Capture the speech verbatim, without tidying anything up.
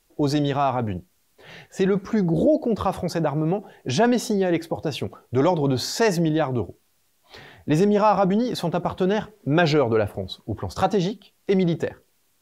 aux Émirats Arabes Unis. C'est le plus gros contrat français d'armement jamais signé à l'exportation, de l'ordre de seize milliards d'euros. Les Émirats Arabes Unis sont un partenaire majeur de la France, au plan stratégique et militaire.